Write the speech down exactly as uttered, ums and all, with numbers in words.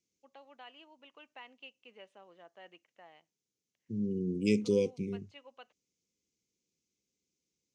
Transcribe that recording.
मोटा वो डालिए, वो बिल्कुल पैनकेक के जैसा हो जाता है, दिखता है। ये तो, तो आपने बच्चे को पता